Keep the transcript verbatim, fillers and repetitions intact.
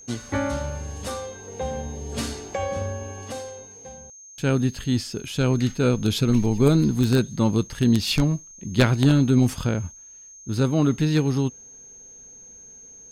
Chère auditrice, cher auditeur de Shalom Bourgogne, vous êtes dans votre émission « Gardien de mon frère ». Nous avons le plaisir aujourd'hui